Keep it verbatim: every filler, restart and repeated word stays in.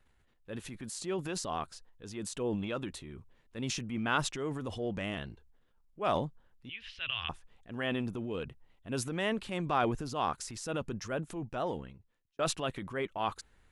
that if he could steal this ox, as he had stolen the other two, then he should be master over the whole band. Well, the youth set off, and ran into the wood, and as the man came by with his ox, he set up a dreadful bellowing, just like a great ox.